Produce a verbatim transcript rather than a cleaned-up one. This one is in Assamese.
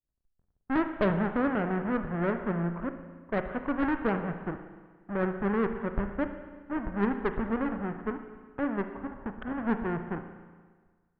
মোক অভিযোগ মানুহৰ ভিৰৰ সন্মুখত কথা ক'বলৈ কোৱা হৈছিল। মঞ্চলৈ উঠাৰ পাছত মোৰ ভৰি কঁপিবলৈ হৈছিল আৰু মুখখন শুকান হৈ পৰিছিল।